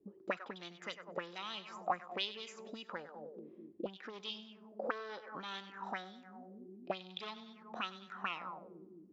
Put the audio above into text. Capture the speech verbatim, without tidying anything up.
documented the lives of various people, including Koh Man Hong and Yong Pung Hao.